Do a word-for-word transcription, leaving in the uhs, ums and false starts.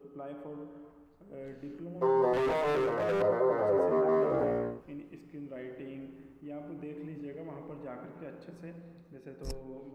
apply for uh, diploma in screen writing, या आप देख लीजिएगा वहाँ पर जाकर के अच्छे से, जैसे तो